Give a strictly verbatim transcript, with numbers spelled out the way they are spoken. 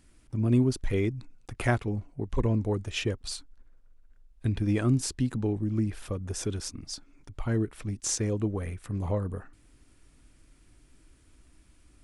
The money was paid, the cattle were put on board the ships, and to the unspeakable relief of the citizens, the pirate fleet sailed away from the harbor.